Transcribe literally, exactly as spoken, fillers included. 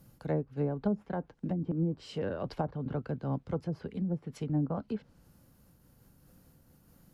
Krajowych Autostrad będzie mieć otwartą drogę do procesu inwestycyjnego i